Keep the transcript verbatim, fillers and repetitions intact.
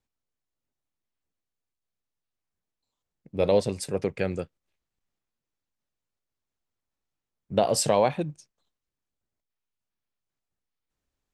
ده ده وصل سرعته كام ده؟ ده اسرع واحد؟